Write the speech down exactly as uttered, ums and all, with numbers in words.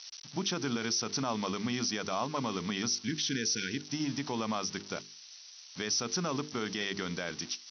Bu çadırları satın almalı mıyız ya da almamalı mıyız? Lüksüne sahip değildik, olamazdık da. Ve satın alıp bölgeye gönderdik.